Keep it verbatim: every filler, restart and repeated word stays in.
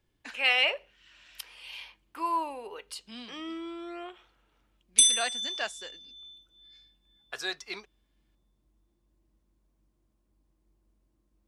Okay. Gut. Hm. Mm. Wie viele Leute sind das denn? Also im